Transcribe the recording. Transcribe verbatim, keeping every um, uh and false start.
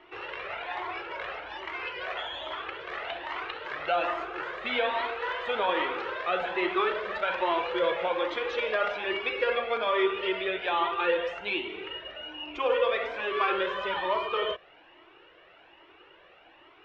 Das vier zu neun. Also den neunten Treffer für Pogo Tschetschen erzielt mit der Nummer neun Emilia Alpsny. Torhüterwechsel beim S C Rostock.